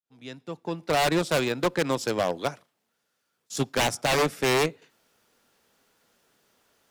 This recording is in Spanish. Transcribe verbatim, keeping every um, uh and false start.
vientos contrarios sabiendo que no se va a ahogar. Su casta de fe